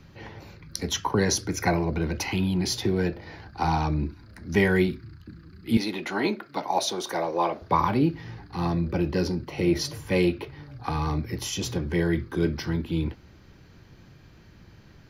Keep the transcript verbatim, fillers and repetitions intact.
It's crisp. It's got a little bit of a tanginess to it. Um, very easy to drink, but also it's got a lot of body, um, but it doesn't taste fake. Um, it's just a very good drinking